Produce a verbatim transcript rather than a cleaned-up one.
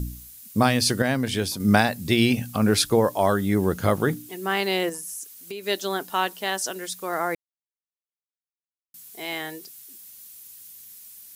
My Instagram is just Matt D underscore R U recovery. And mine is Be Vigilant Podcast underscore R U. And